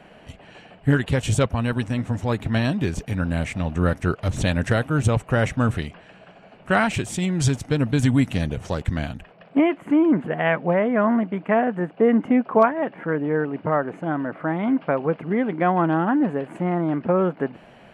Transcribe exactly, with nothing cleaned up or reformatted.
Here to catch us up on everything from Flight Command is International Director of Santa Trackers, Elf Crash Murphy. Crash, it seems it's been a busy weekend at Flight Command. It seems that way, only because it's been too quiet for the early part of summer, Frank. But what's really going on is that Santa imposed a